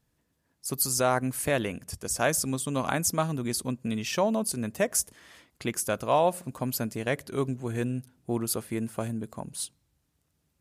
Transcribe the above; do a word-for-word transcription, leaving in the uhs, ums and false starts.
sozusagen verlinkt. Das heißt, du musst nur noch eins machen, du gehst unten in die Shownotes, in den Text, klickst da drauf und kommst dann direkt irgendwo hin, wo du es auf jeden Fall hinbekommst.